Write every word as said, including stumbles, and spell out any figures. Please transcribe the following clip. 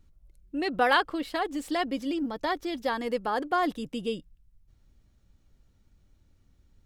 में बड़ा खुश हा जिसलै बिजली मता चिर जाने दे बाद ब्हाल कीती गेई।